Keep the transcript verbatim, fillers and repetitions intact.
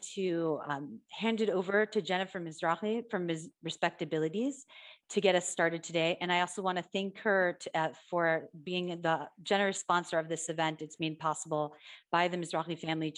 to um, hand it over to Jennifer Mizrahi from Respectabilities to get us started today. And I also want to thank her to, uh, for being the generous sponsor of this event. It's made possible by the Mizrahi family